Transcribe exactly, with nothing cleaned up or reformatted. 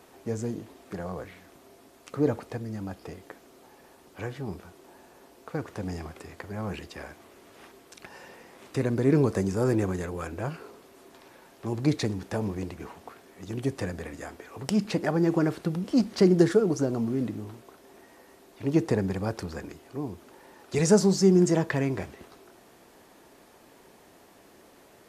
yaza birababaje kubera kutamenya amateka arabyumva kubera kutamenya amateka birababaje cyane iterambere n'inkotanyi zazaniye abanyarwanda n'ubwicanyi butamu mu bindi bihugu iryo niryo terambere rya mbere ubwicanyi abanyarwanda bafite ubwicanyi udashobora gusanga mu bindi bihugu iryo niryo terambere batuzaniye gereza zuzuyemo inzira karengane